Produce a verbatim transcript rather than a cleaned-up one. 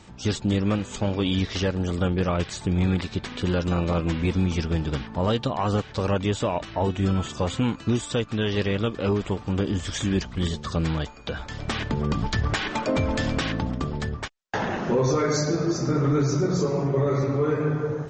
Ерсін Ерман соңғы екі жарым жылдан бері айтысты мемлекеттік телеарналарын бермей жүргендігін, алайда Азаттық радиосы аудио нұсқасын өз сайтында жариялап, әуе толқында үздіксіз беріп келе жатқанын айтты. Осы айтысты сіздер білесіздер, соңғы бір жыл бойы